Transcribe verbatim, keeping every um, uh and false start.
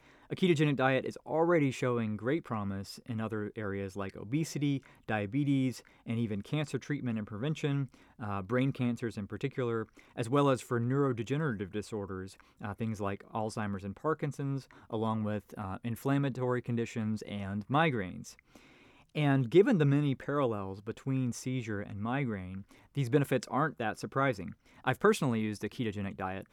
A ketogenic diet is already showing great promise in other areas like obesity, diabetes, and even cancer treatment and prevention, uh, brain cancers in particular, as well as for neurodegenerative disorders, uh, things like Alzheimer's and Parkinson's, along with uh, inflammatory conditions and migraines. And given the many parallels between seizure and migraine, these benefits aren't that surprising. I've personally used a ketogenic diet